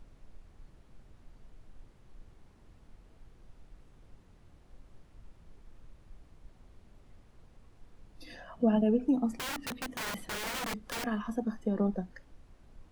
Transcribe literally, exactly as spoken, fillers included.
وعجبتني أصلا فكرة إن السواق بيتغير على حسب اختياراتك.